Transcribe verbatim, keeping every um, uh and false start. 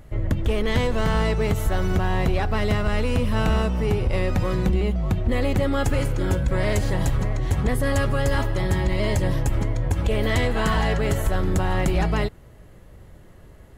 Can I vibe with somebody? I probably happy, every Now let my face, no pressure. That's all I pull up, then I leisure. Can I vibe with somebody? I